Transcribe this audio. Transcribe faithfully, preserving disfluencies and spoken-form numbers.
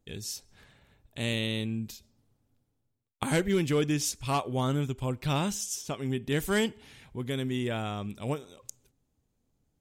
is. And I hope you enjoyed this part one of the podcast, something a bit different. We're going to be, um, I want,